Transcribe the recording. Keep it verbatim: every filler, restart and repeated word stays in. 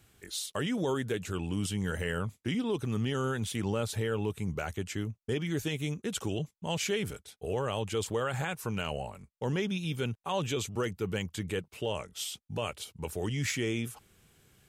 Are you worried that you're losing your hair? Do you look in the mirror and see less hair looking back at you? Maybe you're thinking, it's cool, I'll shave it. Or I'll just wear a hat from now on. Or maybe even, I'll just break the bank to get plugs. But before you shave,